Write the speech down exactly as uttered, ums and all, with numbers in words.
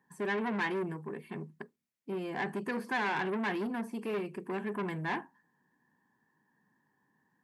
hacer algo marino, por ejemplo. Eh, ¿a ti te gusta algo marino así que, que puedas recomendar?